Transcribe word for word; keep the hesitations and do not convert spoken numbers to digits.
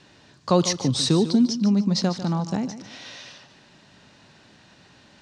Coach consultant noem ik mezelf dan altijd.